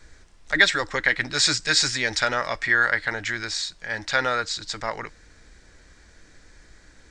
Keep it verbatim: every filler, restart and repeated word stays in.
I guess real quick, I can. This is this is the antenna up here. I kind of drew this antenna. That's it's about what it